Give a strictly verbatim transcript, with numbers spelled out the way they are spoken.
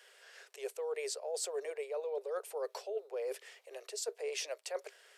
The authorities also renewed a yellow alert for a cold wave in anticipation of temperatures